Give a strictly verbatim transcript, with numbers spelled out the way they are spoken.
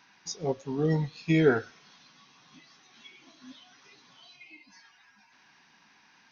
Of room here.